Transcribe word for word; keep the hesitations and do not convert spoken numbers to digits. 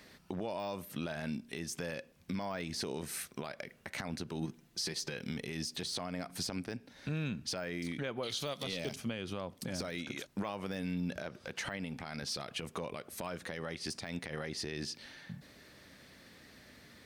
what I've learned is that my sort of like accountable system is just signing up for something. Mm. So yeah, well, so that's yeah. good for me as well. Yeah, so good. Rather than a, a training plan as such, I've got like five K races, ten K races.